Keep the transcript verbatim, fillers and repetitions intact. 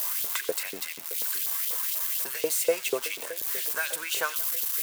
to attend him. They say, Georgina, that we shall